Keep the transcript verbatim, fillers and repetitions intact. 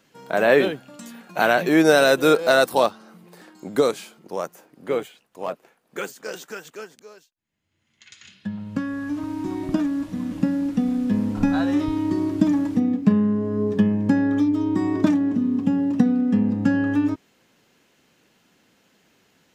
À la une, à la une, à la deux, à la trois. Gauche, droite, gauche, droite. Gauche, gauche, gauche, gauche, gauche. Allez.